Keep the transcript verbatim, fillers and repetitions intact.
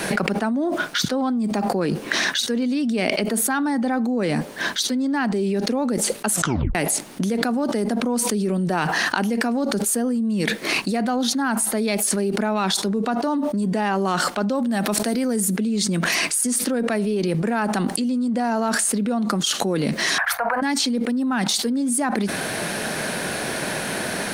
только потому, что он не такой, что религия — это самое дорогое, что не надо ее трогать, а оскорблять. Для кого-то это просто ерунда, а для кого-то целый мир. Я должна отстоять свои права, чтобы потом, не дай Аллах, подобное повторилось с ближним, с сестрой по вере, братом или, не дай Аллах, с ребенком в школе. Чтобы начали понимать, что нельзя прийти